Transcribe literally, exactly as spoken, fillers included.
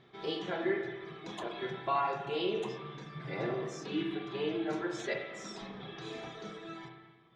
eight hundred after five games, and we'll see you for game number six.